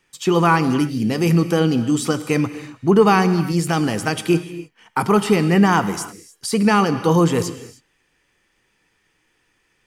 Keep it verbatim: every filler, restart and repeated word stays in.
Sčilování lidí nevyhnutelným důsledkem budování významné značky a proč je nenávist signálem toho, že